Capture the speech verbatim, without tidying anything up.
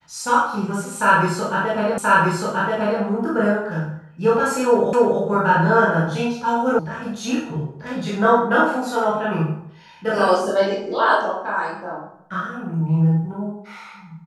Só que você sabe, eu sou a minha pele sabe, eu sou a minha pele é muito branca. E eu passei o o cor banana, gente, tá horroroso, tá ridículo, tá ridículo, não não funcionou pra mim. Deu Não, pra você vai ter que ir lá trocar então. Ai menina, não